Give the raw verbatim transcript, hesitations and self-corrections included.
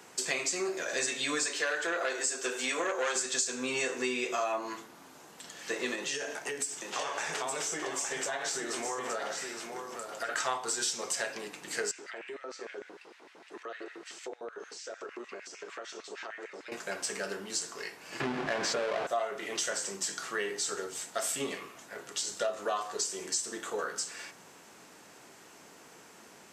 painting? Is it you as a character? Or is it the viewer? Or is it just immediately um, the image? Yeah, it's, uh, honestly, it's, it's actually it was more of a, actually, it was more of a, a compositional technique, because I knew I was going to write four separate movements, and the question was, well, how are you going to link them together musically? And so I thought it would be interesting to create sort of a theme, which is dubbed Rothko's theme, these three chords.